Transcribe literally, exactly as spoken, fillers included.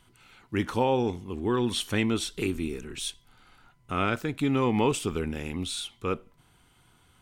Recall the world's famous aviators. I think you know most of their names, but